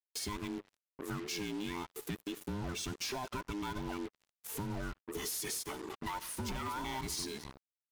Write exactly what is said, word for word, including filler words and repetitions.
seven, Virginia, fifty-four percent chocolate and four, the system of Genesis.